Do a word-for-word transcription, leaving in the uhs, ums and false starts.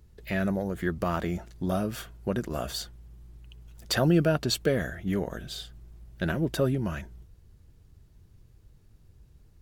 animal of your body love what it loves. Tell me about despair, yours, and I will tell you mine.